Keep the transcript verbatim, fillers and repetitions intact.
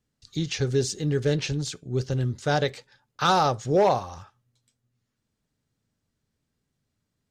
each of his interventions with an emphatic "Au revoir!".